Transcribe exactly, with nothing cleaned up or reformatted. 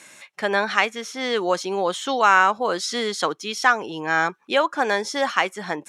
可能孩子是我行我素啊，或者是手机上瘾啊，也有可能是孩子很